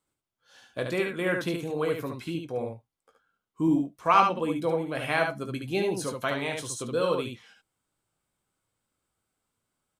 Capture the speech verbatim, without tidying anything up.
That they, they're taking away from people who probably don't even have the beginnings of financial stability